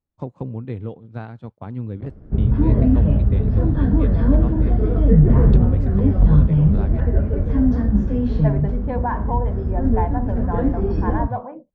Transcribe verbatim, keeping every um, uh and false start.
không không muốn để lộ ra cho quá nhiều người biết thì cái thành công kinh tế như kiểu tiền tiền này nó thì chắc là mình sẽ không không để lộ ra biết. Tại vì tớ chỉ trêu bạn thôi, tại vì cái mà tớ nói nó khá là rộng ấy.